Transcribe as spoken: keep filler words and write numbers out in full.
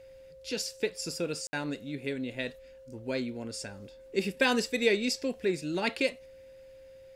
just fits the sort of sound that you hear in your head the way you want to sound. If you found this video useful, please like it.